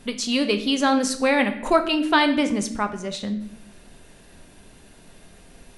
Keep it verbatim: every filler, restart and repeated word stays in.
Put it to you that he's on the square and a corking fine business proposition.